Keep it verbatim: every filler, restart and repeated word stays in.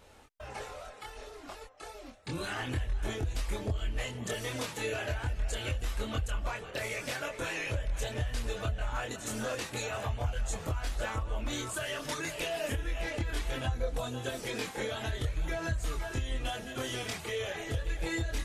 கொஞ்சம் இருக்கு ஆனா எங்களை சுத்தி நட்பு இருக்கு.